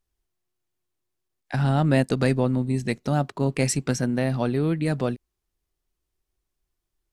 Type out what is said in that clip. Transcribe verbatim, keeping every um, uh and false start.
हाँ, मैं तो भाई बहुत मूवीज देखता हूँ। आपको कैसी पसंद है, हॉलीवुड या बॉलीवुड?